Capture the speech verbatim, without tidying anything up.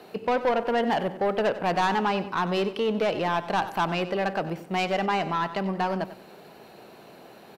ഇപ്പോൾ പുറത്തുവരുന്ന റിപ്പോർട്ടുകൾ പ്രധാനമായും അമേരിക്ക ഇന്ത്യ യാത്ര സമയത്തിലടക്കം വിസ്മയകരമായ മാറ്റമുണ്ടാകുന്ന